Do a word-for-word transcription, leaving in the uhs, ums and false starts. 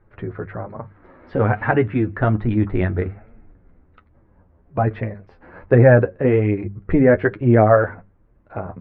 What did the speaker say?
to for trauma. So how did you come to U T M B? By chance. They had a pediatric E R um,